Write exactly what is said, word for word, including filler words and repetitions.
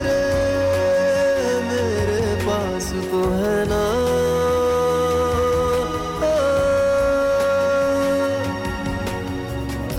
मेरे पास तो है ना,